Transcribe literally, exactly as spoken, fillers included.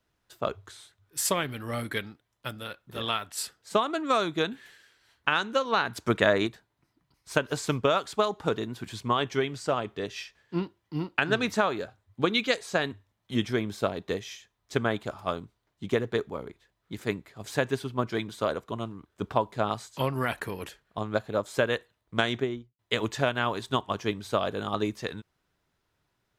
folks. Simon Rogan and the, the yeah. lads. Simon Rogan and the Lads Brigade sent us some Berkswell puddings, which was my dream side dish. Mm, mm, and let mm. me tell you, when you get sent your dream side dish to make at home, you get a bit worried. You think, I've said this was my dream side. I've gone on the podcast. On record. On record, I've said it. Maybe it'll turn out it's not my dream side and I'll eat it. And